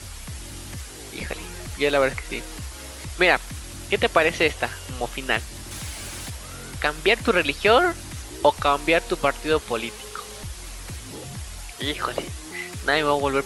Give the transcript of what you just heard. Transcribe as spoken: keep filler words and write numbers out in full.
Híjole, yo la verdad es que sí. Mira, ¿qué te parece esta como final? ¿Cambiar tu religión o cambiar tu partido político? Híjole, nadie me va a volver